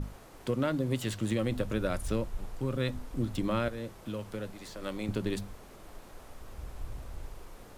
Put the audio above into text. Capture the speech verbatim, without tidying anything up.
Tornando invece esclusivamente a Predazzo, occorre ultimare l'opera di risanamento delle